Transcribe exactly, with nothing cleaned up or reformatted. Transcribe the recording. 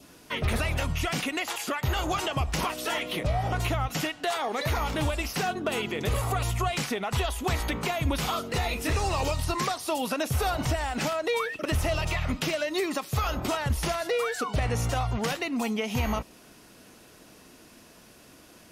Cause ain't no joking this track, no wonder my butt's aching. I can't sit down, I can't do any sunbathing. It's frustrating, I just wish the game was updated. All I want's some muscles and a suntan, honey. But it's hell I get them killing you's a fun plan, sonny. So better start running when you hear my